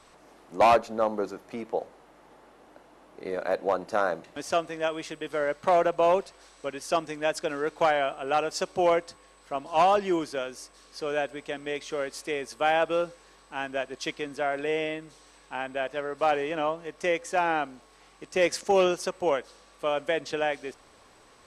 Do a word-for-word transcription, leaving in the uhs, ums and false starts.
large numbers of people, you know, at one time. It's something that we should be very proud about, but it's something that's going to require a lot of support from all users so that we can make sure it stays viable and that the chickens are laying and that everybody, you know, it takes, um, it takes full support for a venture like this.